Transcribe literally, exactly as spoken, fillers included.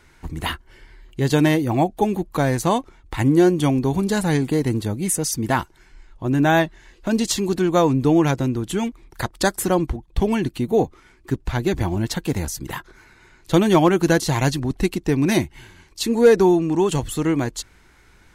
봅니다. 예전에 영어권 국가에서 반년 정도 혼자 살게 된 적이 있었습니다. 어느 날 현지 친구들과 운동을 하던 도중 갑작스러운 복통을 느끼고 급하게 병원을 찾게 되었습니다. 저는 영어를 그다지 잘하지 못했기 때문에 친구의 도움으로 접수를 마치